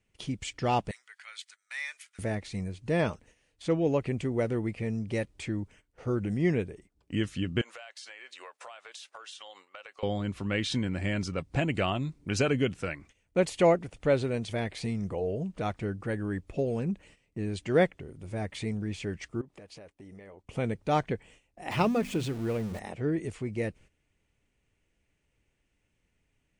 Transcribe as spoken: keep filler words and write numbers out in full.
keeps dropping because demand for the vaccine is down. So we'll look into whether we can get to herd immunity. If you've been vaccinated, your private, personal, and medical information in the hands of the Pentagon. Is that a good thing? Let's start with the president's vaccine goal. Doctor Gregory Poland is director of the Vaccine Research Group. That's at the Mayo Clinic. Doctor, how much does it really matter if we get